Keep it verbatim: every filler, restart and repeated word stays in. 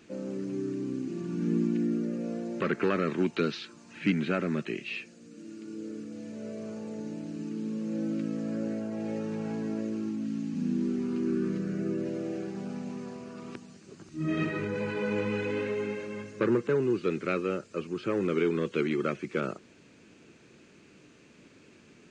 Per clares rutes fins ara mateix. Permeteu-nos d'entrada esbossar una breu nota biogràfica